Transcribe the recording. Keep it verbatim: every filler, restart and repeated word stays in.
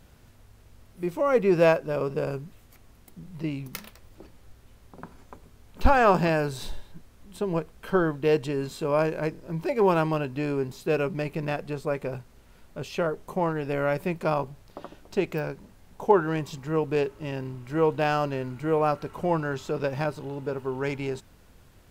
Before I do that, though, the the tile has somewhat curved edges, so I, I, I'm thinking what I'm going to do, instead of making that just like a, a sharp corner there, I think I'll take a quarter inch drill bit and drill down and drill out the corners so that it has a little bit of a radius.